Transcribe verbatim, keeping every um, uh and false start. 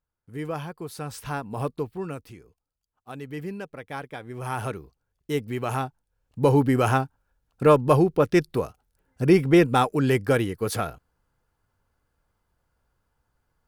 विवाहको संस्था महत्त्वपूर्ण थियो अनि विभिन्न प्रकारका विवाहहरू, एकविवाह, बहुविवाह र बहुपतित्व ऋग्वेदमा उल्लेख गरिएको छ।